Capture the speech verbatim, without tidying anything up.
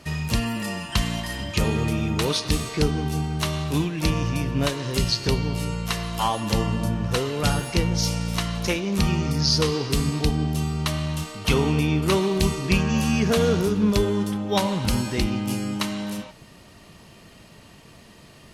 Johnny was the girl who lived next door. I've known her, I guess, ten years or more. Johnny wrote me her note one day.